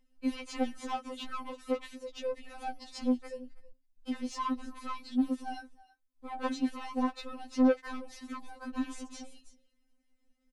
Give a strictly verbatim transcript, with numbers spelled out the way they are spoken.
Ihre Zeit hat sich auch fix the Julia to Tinker. If it's hard to find another, why don't you find that one until it comes to the capacity?